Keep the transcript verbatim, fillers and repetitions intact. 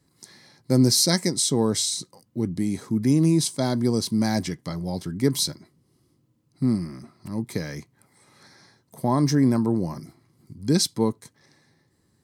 Then the second source would be Houdini's Fabulous Magic by Walter Gibson. Hmm, okay. Quandary number one. This book